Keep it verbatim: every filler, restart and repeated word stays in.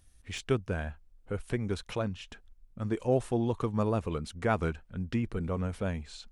She stood there, her fingers clenched, and the awful look of malevolence gathered and deepened on her face.